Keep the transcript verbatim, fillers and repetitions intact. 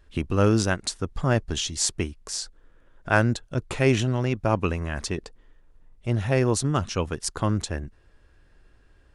He blows at the pipe as she speaks, and, occasionally bubbling at it, inhales much of its content.